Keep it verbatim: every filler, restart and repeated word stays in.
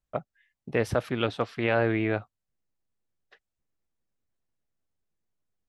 de esa filosofía de vida.